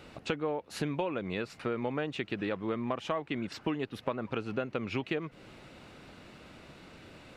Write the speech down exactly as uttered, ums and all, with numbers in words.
czego symbolem jest w momencie, kiedy ja byłem marszałkiem i wspólnie tu z panem prezydentem Żukiem